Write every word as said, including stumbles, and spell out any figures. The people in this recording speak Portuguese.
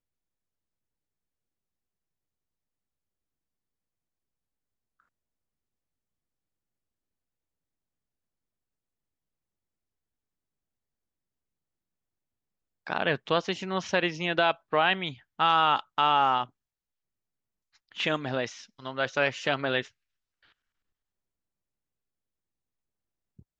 Cara, eu tô assistindo uma sériezinha da Prime, a, a Shameless. O nome da história é Shameless.